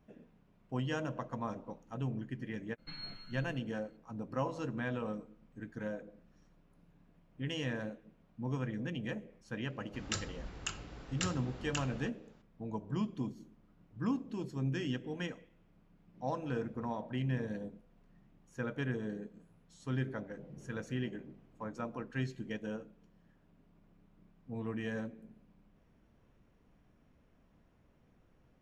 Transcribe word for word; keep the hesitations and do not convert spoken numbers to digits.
பொய்யான பக்கமாக இருக்கும். அது உங்களுக்கு தெரியாது. ஏன்னா நீங்கள் அந்த ப்ரௌசர் மேலே இருக்கிற இணைய முகவரி வந்து நீங்கள் சரியாக படிக்கிறது கிடையாது. இன்னொன்று முக்கியமானது உங்கள் ப்ளூடூத். ப்ளூடூத் வந்து எப்போவுமே ஆனில் இருக்கணும் அப்படின்னு சில பேர் சொல்லியிருக்காங்க. சில செயலிகள், ஃபார் எக்ஸாம்பிள் ட்ரேஸ் டுகெதர், உங்களுடைய